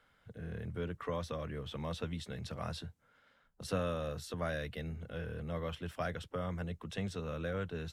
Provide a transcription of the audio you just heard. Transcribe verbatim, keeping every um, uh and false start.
uh, Inverted Cross Audio, som også har vist noget interesse. Og så, så var jeg igen øh, nok også lidt fræk at spørge, om han ikke kunne tænke sig at lave et uh,